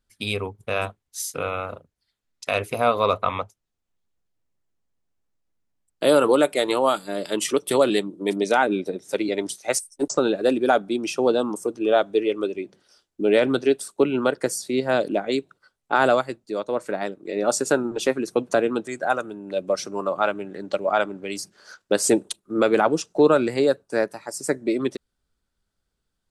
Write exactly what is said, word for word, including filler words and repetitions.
كتير وبتاع، بس آه، مش عارف، في حاجة غلط عامة. ايوه انا بقول لك يعني هو آه، انشيلوتي هو اللي م- مزعل الفريق، يعني مش تحس اصلا الاداء اللي بيلعب بيه مش هو ده المفروض اللي يلعب بيه ريال مدريد. ريال مدريد في كل مركز فيها لعيب اعلى واحد يعتبر في العالم، يعني اساسا انا شايف السكواد بتاع ريال مدريد اعلى من برشلونه واعلى من الانتر واعلى من باريس. بس ما بيلعبوش كوره اللي هي ت- تحسسك بقيمه